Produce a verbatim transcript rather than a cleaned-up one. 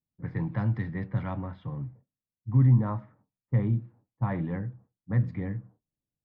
Representantes de esta rama son Goodenough, Kay, Tyler, Metzger.